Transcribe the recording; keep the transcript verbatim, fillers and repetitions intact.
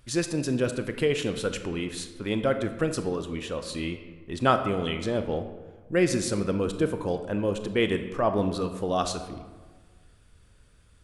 Existence and justification of such beliefs, for the inductive principle, as we shall see, is not the only example, raises some of the most difficult and most debated problems of philosophy.